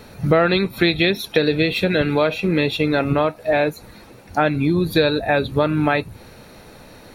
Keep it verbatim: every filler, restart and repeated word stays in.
Burning fridges, television and washing machine are not as unusual as one might